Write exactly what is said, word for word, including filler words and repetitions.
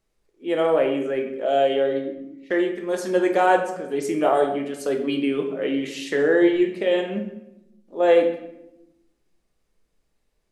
You know, like he's like, uh, "Are you sure you can listen to the gods?" Because they seem to argue just like we do. Are you sure you can, like,